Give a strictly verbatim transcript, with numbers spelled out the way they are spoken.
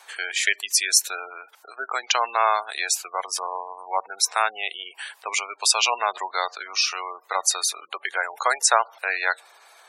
Świetlic jest wykończona, jest w bardzo ładnym stanie i dobrze wyposażona. Druga już prace dobiegają końca. Jak